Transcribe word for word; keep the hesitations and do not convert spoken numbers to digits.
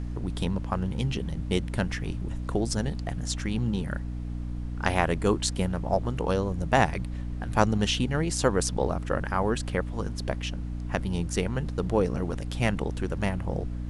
we came upon an engine in mid-country with coals in it and a stream near. I had a goat skin of almond oil in the bag, and found the machinery serviceable after an hour's careful inspection, having examined the boiler with a candle through the manhole,